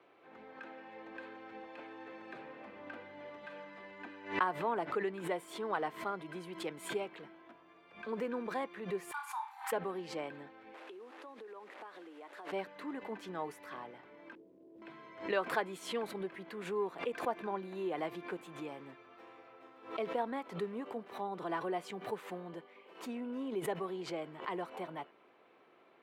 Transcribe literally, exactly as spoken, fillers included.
Avant la colonisation à la fin du dix-huitième siècle, on dénombrait plus de cinq cents aborigènes et autant de langues parlées à travers tout le continent austral. Leurs traditions sont depuis toujours étroitement liées à la vie quotidienne. Elles permettent de mieux comprendre la relation profonde qui unit les aborigènes à leur terre natale.